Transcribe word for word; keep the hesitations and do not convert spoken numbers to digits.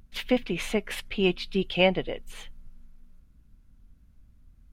fifty-six PhD candidates.